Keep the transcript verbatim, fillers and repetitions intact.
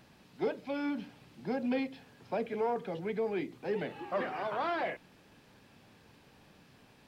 Good food, good meat. Thank you, Lord, because we're going to eat. Amen. Okay, all right.